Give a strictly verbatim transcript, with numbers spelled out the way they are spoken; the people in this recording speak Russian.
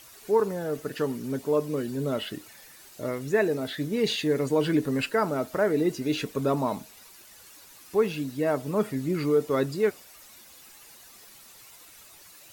форме, причем накладной, не нашей. Взяли наши вещи, разложили по мешкам и отправили эти вещи по домам. Позже я вновь вижу эту одежду.